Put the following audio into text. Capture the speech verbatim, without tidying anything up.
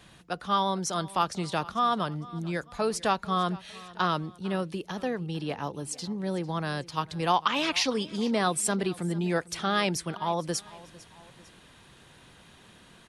columns on fox news dot com, on new york post dot com. Um, you know, the other media outlets didn't really want to talk to me at all. I actually emailed somebody from the New York Times when all of this